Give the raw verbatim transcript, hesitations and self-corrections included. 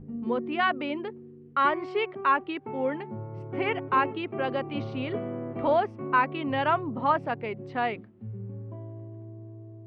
मोतियाबिंद आंशिक आकि पूर्ण, स्थिर आकि प्रगतिशील, ठोस आकि नरम भऽ सकैत छैक।